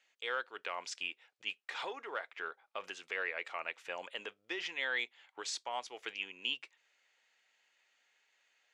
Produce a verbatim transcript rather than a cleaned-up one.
Eric Radomski, the co-director of this very iconic film and the visionary responsible for the unique